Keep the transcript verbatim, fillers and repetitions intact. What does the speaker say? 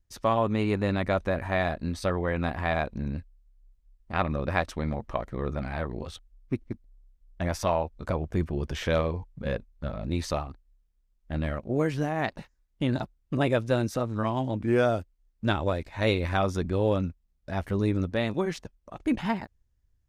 followed me, and then I got that hat and started wearing that hat, and I don't know, the hat's way more popular than I ever was. Like I saw a couple people at the show at uh, Nissan, and they're like, where's that? You know, like I've done something wrong. Yeah. Not like, hey, how's it going after leaving the band? Where's the fucking hat?